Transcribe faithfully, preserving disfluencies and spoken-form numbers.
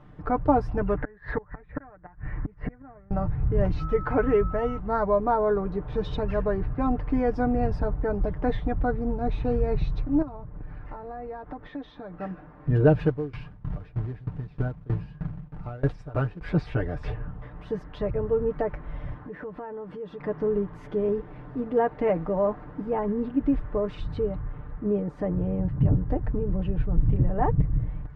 Kopos, no bo to jest sucha środa, nic nie wolno jeść, tylko rybę i mało, mało ludzi przestrzega, bo i w piątki jedzą mięso, w piątek też nie powinno się jeść, no, ale ja to przestrzegam. Nie zawsze, bo już osiemdziesiąt pięć lat to już, ale staram się przestrzegać. Przestrzegam, bo mi tak wychowano w wierze katolickiej i dlatego ja nigdy w poście mięsa nie jem w piątek, mimo że już mam tyle lat.